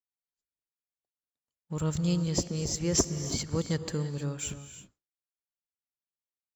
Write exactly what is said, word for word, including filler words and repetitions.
уравнение с неизвестным сегодня ты умрешь